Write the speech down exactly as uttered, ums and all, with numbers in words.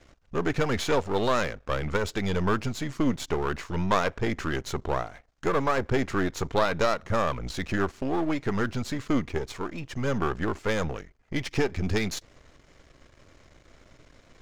They're becoming self-reliant by investing in emergency food storage from My Patriot Supply. Go to my patriot supply dot com and secure four-week emergency food kits for each member of your family. Each kit contains